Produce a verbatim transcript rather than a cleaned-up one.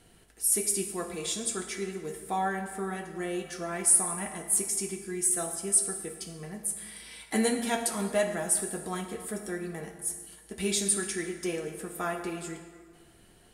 sixty-four patients were treated with far infrared ray dry sauna at sixty degrees Celsius for fifteen minutes, and then kept on bed rest with a blanket for thirty minutes. The patients were treated daily for five days